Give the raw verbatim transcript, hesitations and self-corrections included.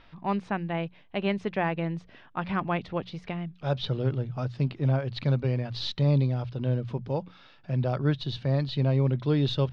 on Sunday against the Dragons. I can't wait to watch this game. Absolutely. I think, you know, it's going to be an outstanding afternoon of football. And uh, Roosters fans, you know, you want to glue yourself